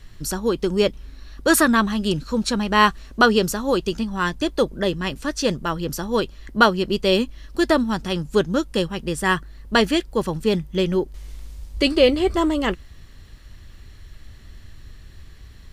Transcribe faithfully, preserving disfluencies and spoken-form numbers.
xã hội tự nguyện. Bước sang năm hai nghìn không trăm hai mươi ba, Bảo hiểm xã hội tỉnh Thanh Hóa tiếp tục đẩy mạnh phát triển bảo hiểm xã hội, bảo hiểm y tế, quyết tâm hoàn thành vượt mức kế hoạch đề ra. Bài viết của phóng viên Lê Nụ. Tính đến hết năm hai nghìn